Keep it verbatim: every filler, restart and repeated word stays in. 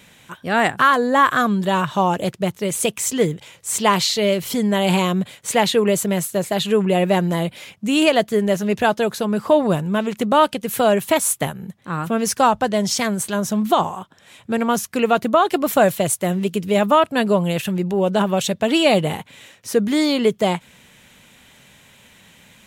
Ja, ja. Alla andra har ett bättre sexliv slash eh, finare hem slash roligare semester slash roligare vänner. Det är hela tiden det som vi pratar också om i showen. Man vill tillbaka till förfesten. Ja. För man vill skapa den känslan som var. Men om man skulle vara tillbaka på förfesten, vilket vi har varit några gånger eftersom vi båda har varit separerade, så blir det lite...